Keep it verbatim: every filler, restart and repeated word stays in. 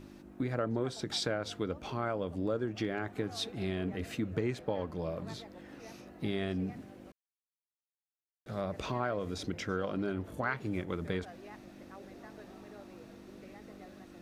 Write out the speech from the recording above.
We had our most success with a pile of leather jackets and a few baseball gloves, and a pile of this material, and then whacking it with a baseball.